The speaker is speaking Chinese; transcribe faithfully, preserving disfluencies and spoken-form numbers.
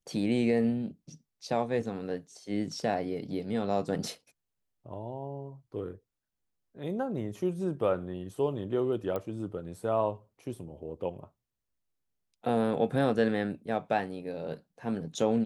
体力跟消费什么的，其实下来也也没有到赚钱。哦，对，诶，那你去日本，你说你六月底要去日本，你是要去什么活动啊？嗯，我朋友在那边要办一个他们的周年